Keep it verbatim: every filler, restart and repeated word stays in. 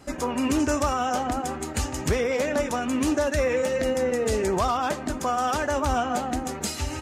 கொண்டு வா வேளை வந்ததே வாட்டு பாடவா